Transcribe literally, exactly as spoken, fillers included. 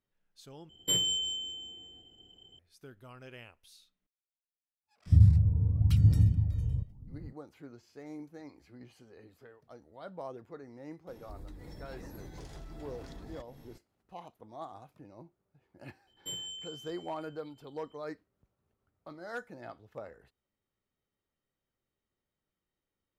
So they're Garnet amps. We went through the same things. We used to say, why bother putting nameplate on them? These guys will, you know, just pop them off, you know, because they wanted them to look like American amplifiers.